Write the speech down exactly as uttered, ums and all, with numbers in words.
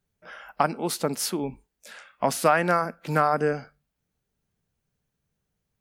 an Ostern zu. Aus seiner Gnade